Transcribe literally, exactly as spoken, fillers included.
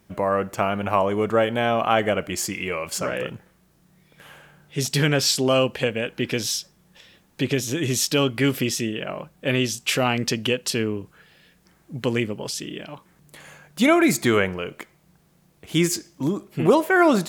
borrowed time in Hollywood right now. I gotta be C E O of something. Right. He's doing a slow pivot because because he's still goofy C E O, and he's trying to get to believable C E O. Do you know what he's doing, Luke? He's hmm. Will Ferrell is